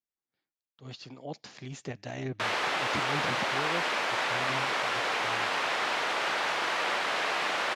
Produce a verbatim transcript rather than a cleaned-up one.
Durch den Ort fließt der Deilbach, der vermutlich Tore, die Kleine